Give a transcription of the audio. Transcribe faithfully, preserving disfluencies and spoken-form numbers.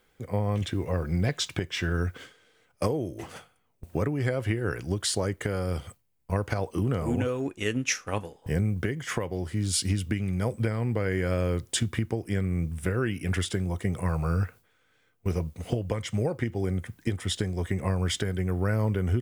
On to our next picture. Oh, what do we have here? It looks like uh, our pal Uno. Uno in trouble. In big trouble. He's he's being knelt down by uh, two people in very interesting looking armor, with a whole bunch more people in interesting looking armor standing around. And who